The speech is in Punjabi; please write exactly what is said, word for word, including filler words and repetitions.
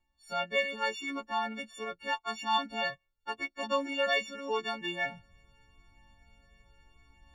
ਸਾਡੇ ਰਿਹਾਇਸ਼ੀ ਮਕਾਨ ਵਿੱਚ ਸੁਰੱਖਿਆ ਅਸ਼ਾਂਤ ਹੈ ਅਤੇ ਕਦੋਂ ਵੀ ਲੜਾਈ ਸ਼ੁਰੂ ਹੋ ਜਾਂਦੀ ਹੈ।